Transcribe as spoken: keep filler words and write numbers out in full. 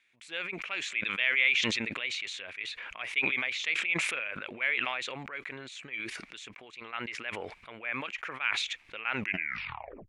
Observing closely the variations in the glacier surface, I think we may safely infer that where it lies unbroken and smooth, the supporting land is level, and where much crevassed, the land beneath